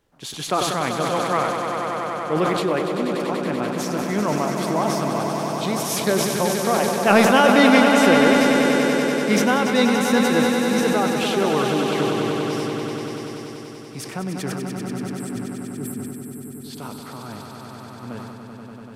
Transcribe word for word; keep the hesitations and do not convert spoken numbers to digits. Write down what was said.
Just, just stop crying. Don't, don't cry. They'll look at you like, what are you talking about? This is a funeral. I just lost someone. Jesus says, don't cry. Now, he's not being insensitive. He's not being insensitive. He's about to show her who he truly is. He's coming to her. Stop crying. I'm going to